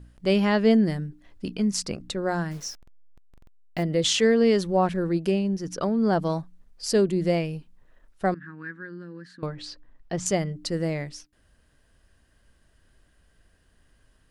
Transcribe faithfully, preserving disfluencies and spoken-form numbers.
They have in them the instinct to rise. And as surely as water regains its own level, so do they, from however low a source, ascend to theirs.